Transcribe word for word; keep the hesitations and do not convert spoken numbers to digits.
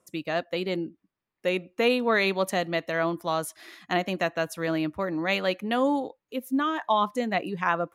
speak up. They didn't, they, they were able to admit their own flaws. And I think that that's really important, right? Like, no, it's not often that you have a